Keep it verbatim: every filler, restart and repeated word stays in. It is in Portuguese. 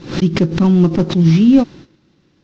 Dica para uma patologia.